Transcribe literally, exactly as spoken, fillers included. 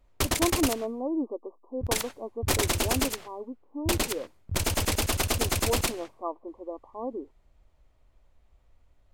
The gentlemen and ladies at this table look as if they wondered why we came here, forcing ourselves into their party.